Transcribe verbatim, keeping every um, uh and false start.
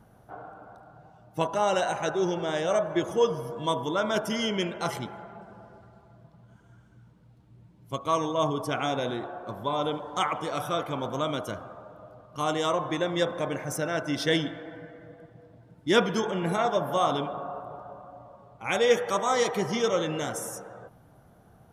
فقال أحدهما يا رب خذ مظلمتي من أخي. فقال الله تعالى للظالم أعط أخاك مظلمته. قال يا رب لم يبق من حسناتي شيء. يبدو أن هذا الظالم عليه قضايا كثيرة للناس،